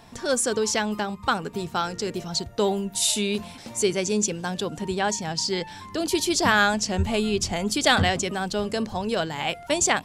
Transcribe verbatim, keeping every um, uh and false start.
特色都相当棒的地方，这个地方是东区，所以在今天节目当中，我们特地邀请的是东区区长陈佩玉陈区长来到节目当中，跟朋友来分享